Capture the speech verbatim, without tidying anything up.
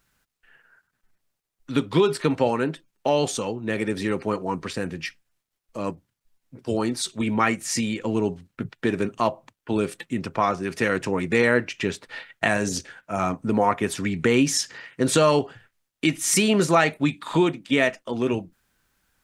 The goods component, also negative zero point one percentage uh, points. We might see a little bit of an uplift into positive territory there, just as uh, the markets rebase. And so it seems like we could get a little